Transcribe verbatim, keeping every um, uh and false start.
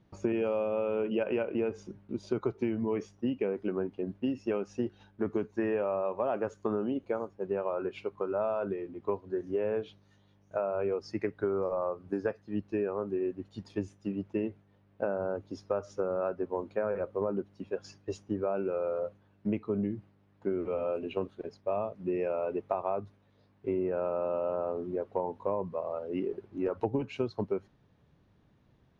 C'est, il euh, y, y, y a ce côté humoristique avec le Mannequin Peace, il y a aussi le côté euh, voilà, gastronomique, hein, c'est-à-dire euh, les chocolats, les, les gaufres de Liège. Il euh, y a aussi quelques euh, des activités, hein, des, des petites festivités euh, qui se passent euh, à des bancaires. Il y a pas mal de petits festivals euh, méconnus que euh, les gens ne connaissent pas, des, euh, des parades. Et euh, il y a quoi encore? Bah, il y a beaucoup de choses qu'on peut faire.